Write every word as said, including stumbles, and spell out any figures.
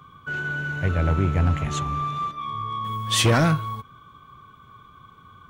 ay lalawigan ng Quezon. Siya